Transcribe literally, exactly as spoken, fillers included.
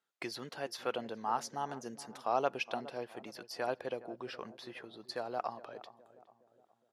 Gesundheitsfördernde Maßnahmen sind zentraler Bestandteil für die sozialpädagogische und psychosoziale Arbeit.